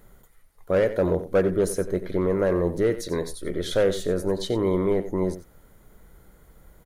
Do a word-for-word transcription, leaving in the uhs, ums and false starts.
Поэтому в борьбе с этой криминальной деятельностью решающее значение имеет не